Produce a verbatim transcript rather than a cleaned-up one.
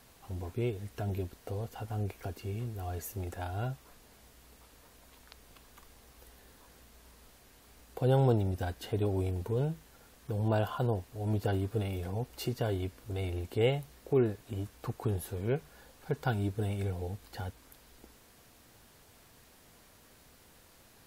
방법이 일 단계부터 사 단계까지 나와 있습니다. 번역문입니다. 재료 오 인분, 녹말 한 홉, 오미자 이분의 일 홉, 치자 이분의 일 개, 꿀 두 큰술, 설탕 이분의 일 홉. 자,